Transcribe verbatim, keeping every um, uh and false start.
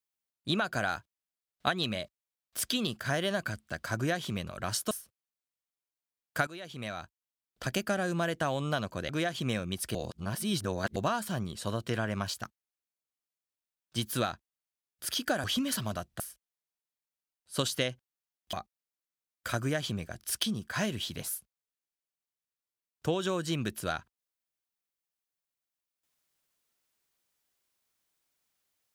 今からアニメ月に帰れなかったかぐや姫のラストです。かぐや姫は竹から生まれた女の子で、かぐや姫を見つけ、ナスイジドはおばあさんに育てられました。実は月からお姫様だったです。そしてかぐや姫が月に帰る日です。登場人物は